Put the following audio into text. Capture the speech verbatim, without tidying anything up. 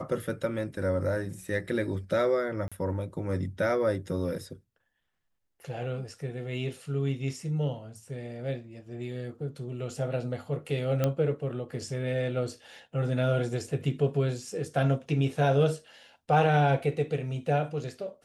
perfectamente, la verdad. Y decía que le gustaba en la forma en cómo editaba y todo eso. Claro, es que debe ir fluidísimo. Este, a ver, ya te digo, que tú lo sabrás mejor que yo, ¿no? Pero por lo que sé de los ordenadores de este tipo, pues están optimizados para que te permita, pues esto,